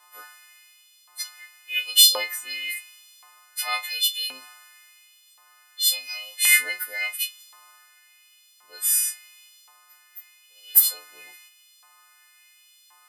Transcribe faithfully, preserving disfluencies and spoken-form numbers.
It looks like the top has been somehow shrink wrapped with some glue.